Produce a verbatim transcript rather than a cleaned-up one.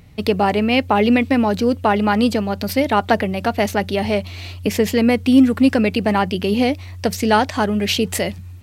के बारे में पार्लियामेंट में मौजूद पार्लिमानी जमातों से राब्ता करने का फैसला किया है। इस सिलसिले में तीन रुकनी कमेटी बना दी गई है। तफसीलात हारून रशीद से।